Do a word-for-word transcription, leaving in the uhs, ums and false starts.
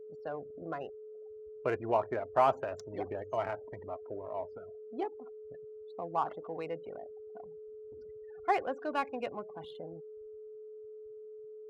So you might. But if you walk through that process, then you'd yep. be like, oh, I have to think about four also. Yep. It's a logical way to do it. So. All right, let's go back and get more questions.